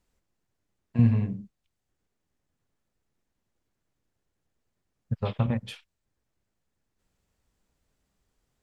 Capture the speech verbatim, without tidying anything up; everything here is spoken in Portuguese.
Uhum. Exatamente.